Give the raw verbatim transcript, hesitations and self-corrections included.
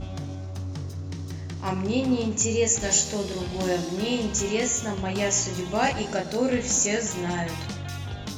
А мне не интересно, что другое. Мне интересна моя судьба, и которую все знают.